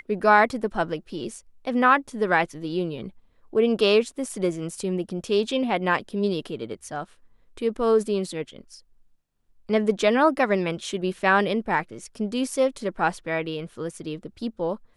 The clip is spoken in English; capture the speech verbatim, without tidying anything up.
regard to the public peace, if not to the rights of the Union, would engage the citizens to whom the contagion had not communicated itself, to oppose the insurgents. And if the general government should be found in practice conducive to the prosperity and felicity of the people,